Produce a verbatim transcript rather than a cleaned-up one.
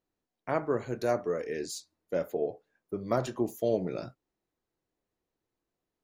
Abrahadabra is, therefore, the magical formula.